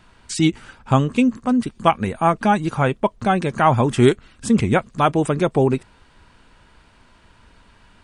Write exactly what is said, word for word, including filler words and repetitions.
是行經賓夕法尼亞街以及北街嘅交口處。星期一，大部分嘅暴力